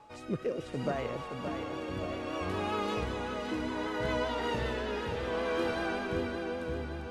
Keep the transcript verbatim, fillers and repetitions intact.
Smells so bad, so bad, so bad.